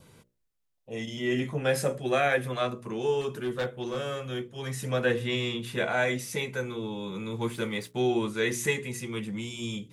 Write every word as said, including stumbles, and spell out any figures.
E ele começa a pular de um lado pro outro e vai pulando e pula em cima da gente, aí senta no, no rosto da minha esposa, aí senta em cima de mim.